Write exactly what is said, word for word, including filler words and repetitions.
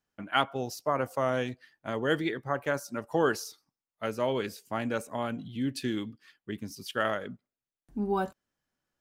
on Apple, Spotify, uh, wherever you get your podcasts. And of course, as always, find us on YouTube where you can subscribe. What